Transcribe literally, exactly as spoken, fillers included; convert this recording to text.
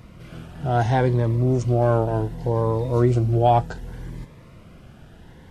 uh, having them move more or, or, or even walk